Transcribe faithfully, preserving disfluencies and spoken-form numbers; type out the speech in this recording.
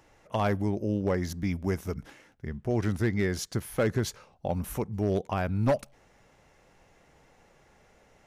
I will always be with them. The important thing is to focus on football. I am not